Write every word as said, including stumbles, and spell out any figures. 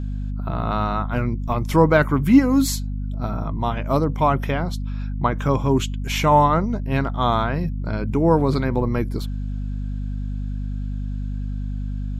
Uh, and on Throwback Reviews, uh, my other podcast, my co-host Sean and I, uh, Dora wasn't able to make this